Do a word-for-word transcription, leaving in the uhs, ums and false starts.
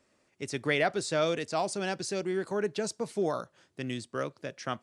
It's a great episode. It's also an episode we recorded just before the news broke that Trump